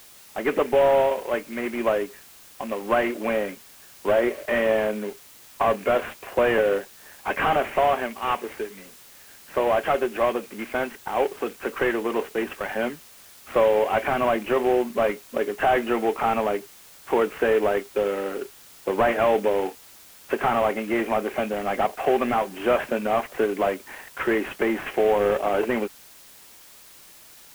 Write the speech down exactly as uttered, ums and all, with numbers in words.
I get the ball like maybe like on the right wing, right? And our best player, I kind of saw him opposite me. So I tried to draw the defense out so to create a little space for him. So I kind of like dribbled, like like a tag dribble, kind of like towards say like the the right elbow to kind of like engage my defender, and like I pulled him out just enough to like create space for uh, his name was